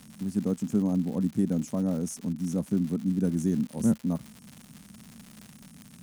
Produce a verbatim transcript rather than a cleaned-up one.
welche deutschen Filme an, wo Olli P. dann schwanger ist und dieser Film wird nie wieder gesehen, aus, ja. nach